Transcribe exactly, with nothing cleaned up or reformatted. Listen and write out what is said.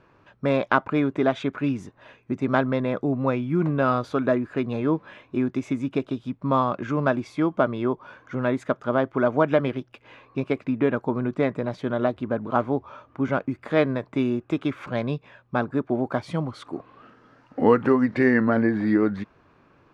Mais après, ils ont lâché prise. Ils ont malmené au moins une soldat ukrainien et ils ont saisi quelques équipements journalistes, parmi eux, journalistes qui travaillent pour la Voix de l'Amérique. Il y a quelques leaders de la communauté internationale là qui battent bravo pour Jean Ukraine te te freiné malgré provocation Moscou. Autorité Malaisie ont dit